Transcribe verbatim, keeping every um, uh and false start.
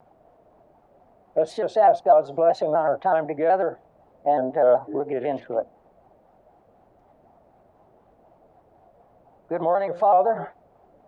Let's just ask God's blessing on our time together, and uh, we'll get into it. Good morning, Father.